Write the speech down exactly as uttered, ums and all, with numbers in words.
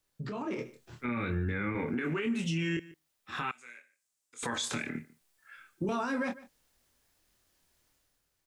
Got it. Oh, no. Now, when did you have it the first time? Well, I reckon